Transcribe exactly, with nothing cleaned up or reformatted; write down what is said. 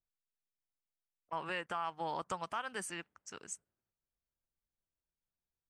어, 왜, 나 뭐 어떤 거 다른 데 쓸, 저,